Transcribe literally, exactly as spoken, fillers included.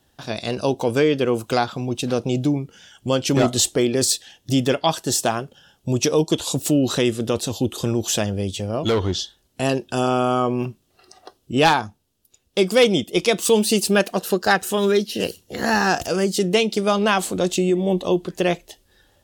En ook al wil je erover klagen, moet je dat niet doen. Want je ja. moet de spelers die erachter staan, moet je ook het gevoel geven dat ze goed genoeg zijn, weet je wel. Logisch. En um, ja, ik weet niet. Ik heb soms iets met advocaat van, weet je, ja, weet je, denk je wel na voordat je je mond opentrekt.